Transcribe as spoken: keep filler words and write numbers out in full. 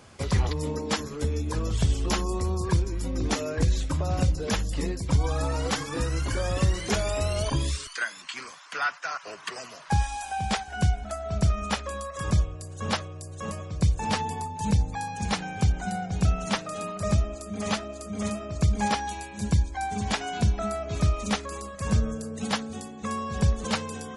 Corre, yo soy la espada que guarda el caudal. Tranquilo, plata o plomo.